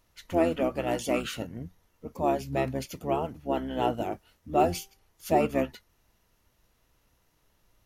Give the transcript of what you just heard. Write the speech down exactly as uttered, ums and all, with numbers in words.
trade organization requires members to grant one another most favored